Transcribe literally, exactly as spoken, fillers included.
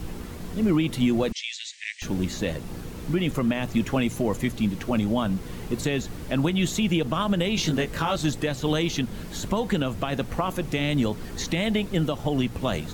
Let me read to you what Jesus actually said. Reading from Matthew twenty-four, fifteen to twenty-one, it says, "And when you see the abomination that causes desolation, spoken of by the prophet Daniel, standing in the holy place,